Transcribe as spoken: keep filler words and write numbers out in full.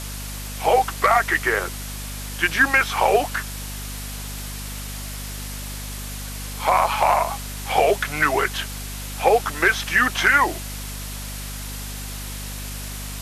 Hulk back again. Did you miss Hulk? Ha ha. Hulk knew it. Hulk missed you too.